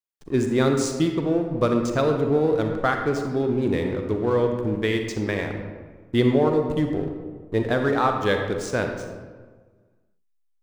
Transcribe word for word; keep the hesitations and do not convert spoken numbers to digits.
is the unspeakable but intelligible and practicable meaning of the world conveyed to man, the immortal pupil, in every object of sense.